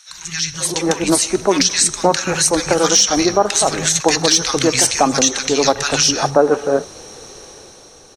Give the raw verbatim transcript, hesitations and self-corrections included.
Głównie jednostki policji, łącznie z kontrterrorystami w Warszawie. Pozwolimy sobie też tam do nich skierować taki apel, że